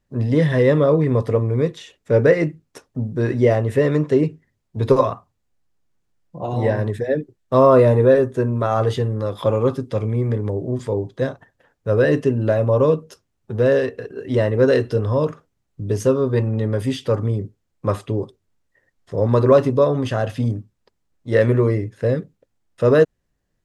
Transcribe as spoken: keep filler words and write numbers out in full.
ليها ياما قوي ما ترممتش فبقت ب... يعني فاهم انت ايه، بتقع. اه. يعني فاهم. اه يعني بقت الم- علشان قرارات الترميم الموقوفة وبتاع، فبقت العمارات بقى يعني بدأت تنهار بسبب ان مفيش ترميم مفتوح. فهم دلوقتي بقوا مش عارفين يعملوا ايه، فاهم. فبقت